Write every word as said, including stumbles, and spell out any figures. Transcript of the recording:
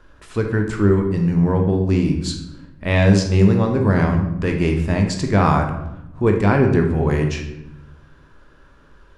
flickered through innumerable leagues, as, kneeling on the ground, they gave thanks to God, who had guided their voyage.